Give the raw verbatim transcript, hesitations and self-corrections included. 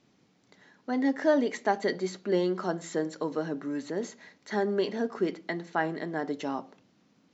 When her colleagues started displaying concerns over her bruises, Tan made her quit and find another job.